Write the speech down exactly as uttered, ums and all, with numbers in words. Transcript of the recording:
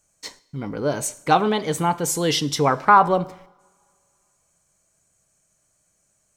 Remember this. Government is not the solution to our problem.